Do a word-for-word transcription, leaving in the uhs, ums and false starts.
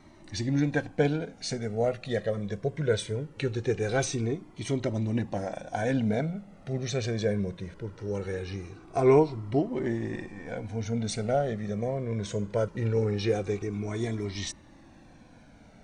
Et ce qui nous interpelle, c'est de voir qu'il y a quand même des populations qui ont été déracinées, qui sont abandonnées par, à elles-mêmes. Pour nous, ça c'est déjà un motif pour pouvoir réagir. Alors, bon, et en fonction de cela, évidemment, nous ne sommes pas une O N G avec des moyens logistiques.